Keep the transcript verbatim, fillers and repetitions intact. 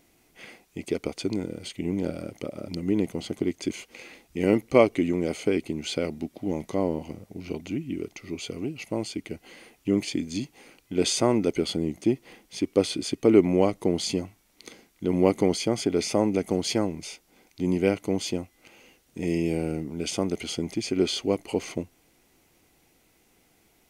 et qui appartiennent à ce que Jung a, a nommé l'inconscient collectif. Et un pas que Jung a fait et qui nous sert beaucoup encore aujourd'hui, il va toujours servir, je pense, c'est que Jung s'est dit, le centre de la personnalité, c'est pas, c'est pas le moi conscient. Le moi conscient, c'est le centre de la conscience, l'univers conscient. Et euh, le centre de la personnalité, c'est le soi profond.